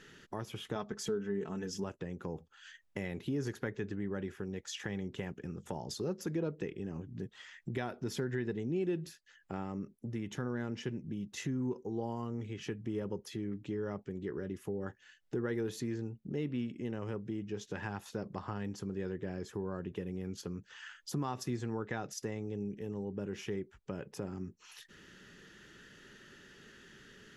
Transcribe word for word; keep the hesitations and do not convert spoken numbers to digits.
arthroscopic surgery on his left ankle, and he is expected to be ready for Knicks training camp in the fall. So that's a good update. You know, got the surgery that he needed. Um, the turnaround shouldn't be too long. He should be able to gear up and get ready for the regular season. Maybe, you know, he'll be just a half step behind some of the other guys who are already getting in some, some off-season workouts, staying in, in a little better shape. But, um,